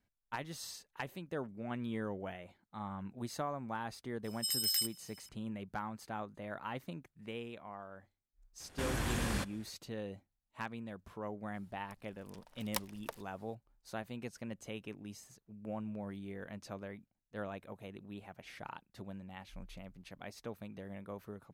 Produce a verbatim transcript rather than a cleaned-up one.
I just I think they're one year away. Um, we saw them last year. They went to the Sweet sixteen. They bounced out there. I think they are still getting used to having their program back at a, an elite level. So I think it's going to take at least one more year until they're they're like, okay, we have a shot to win the national championship. I still think they're going to go for a